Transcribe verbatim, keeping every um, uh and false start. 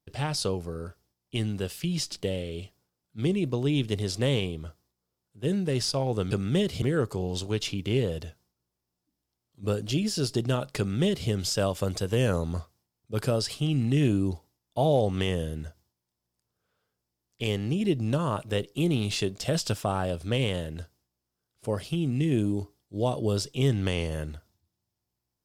the Passover, in the feast day, many believed in his name. Then they saw them commit miracles which he did. But Jesus did not commit himself unto them, because he knew all men, and needed not that any should testify of man, for he knew what was in man.